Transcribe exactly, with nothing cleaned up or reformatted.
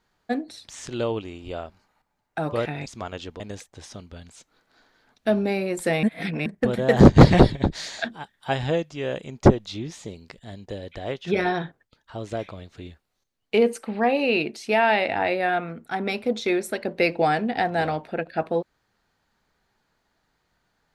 Slowly, yeah, but Okay. it's manageable. Minus the sunburns. Amazing. But uh, I, I heard you're into juicing and uh, dietary. Yeah, How's that going for you? it's great. Yeah, I, I um I make a juice like a big one and then Yeah. I'll put a couple